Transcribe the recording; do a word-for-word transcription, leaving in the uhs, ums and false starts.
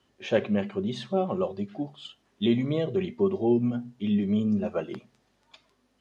Chaque mercredi soir, lors des courses, les lumières de l'hippodrome illuminent la vallée.